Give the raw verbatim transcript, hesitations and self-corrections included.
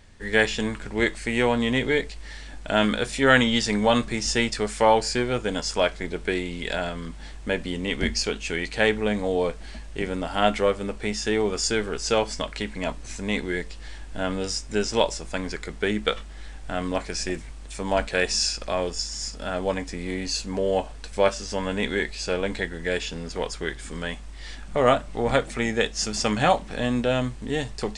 aggregation could work for you on your network. Um, if you're only using one P C to a file server, then it's likely to be um, maybe your network switch or your cabling, or even the hard drive in the P C, or the server itself's not keeping up with the network. Um, there's there's lots of things it could be, but um, like I said, for my case, I was uh, wanting to use more devices on the network, so link aggregation is what's worked for me. Alright, well hopefully that's of some help, and um, yeah, talk to you